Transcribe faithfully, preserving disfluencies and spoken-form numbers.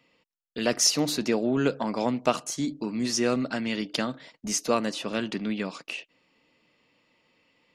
L'action se déroule en grande partie au Muséum américain d'histoire naturelle de New York.